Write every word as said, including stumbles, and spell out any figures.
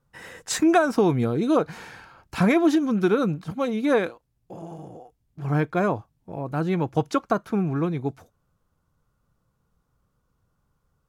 층간소음이요. 이거 당해보신 분들은 정말 이게 어, 뭐랄까요? 어, 나중에 뭐 법적 다툼은 물론이고